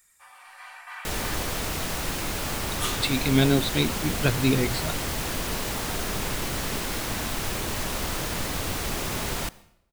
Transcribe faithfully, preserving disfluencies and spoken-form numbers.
ठीक है, मैंने उसमें रख दिया एक साथ।